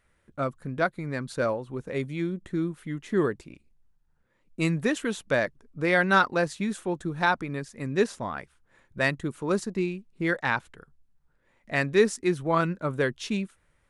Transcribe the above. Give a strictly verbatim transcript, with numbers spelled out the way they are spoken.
of conducting themselves with a view to futurity. In this respect, they are not less useful to happiness in this life than to felicity hereafter, and this is one of their chief